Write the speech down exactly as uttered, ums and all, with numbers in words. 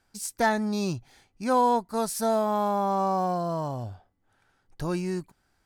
スタンにようこそという